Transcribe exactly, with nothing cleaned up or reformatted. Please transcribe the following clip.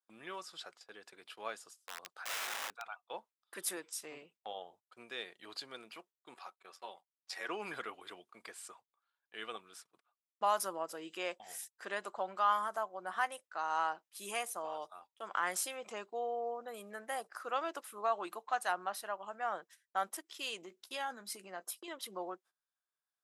음료수 자체를 되게 좋아했었어. 달달한 거? 그치 그치. 어 근데 요즘에는 조금 바뀌어서 제로 음료를 오히려 못 끊겠어. 일반 음료수보다. 맞아 맞아. 이게 어 그래도 건강하다고는 하니까 비해서 맞아. 좀 안심이 되고는 있는데 그럼에도 불구하고 이것까지 안 마시라고 하면 난 특히 느끼한 음식이나 튀긴 음식 먹을